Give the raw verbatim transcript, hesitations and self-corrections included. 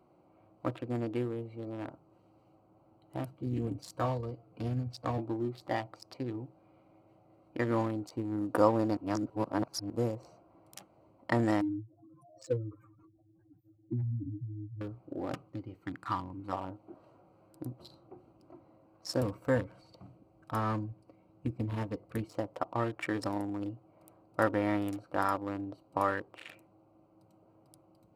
what you're going to do is you're going to, after you install it, and install BlueStacks too, you're going to go in and unsee this, and then, so, what the different columns are. Oops. So, first, um, you can have it preset to archers only, barbarians, goblins, barch,